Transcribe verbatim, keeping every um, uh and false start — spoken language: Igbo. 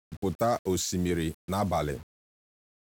pụta osimiri n'abalị.